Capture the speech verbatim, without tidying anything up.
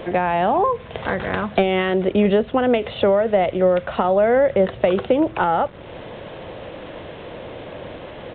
Argyle. Argyle. And you just want to make sure that your color is facing up.